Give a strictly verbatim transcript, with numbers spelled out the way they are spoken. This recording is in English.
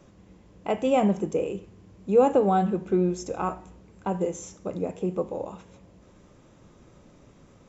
At the end of the day, you are the one who proves to others what you are capable of.